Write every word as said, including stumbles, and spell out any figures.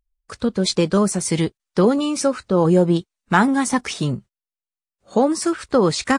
クとして動作する動認ソフト及び漫画作品。本ソフトを視覚